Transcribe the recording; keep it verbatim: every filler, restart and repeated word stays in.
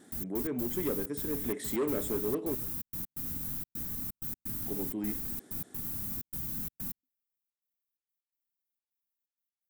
envuelve mucho y a veces se reflexiona, sobre todo con, como tú dices.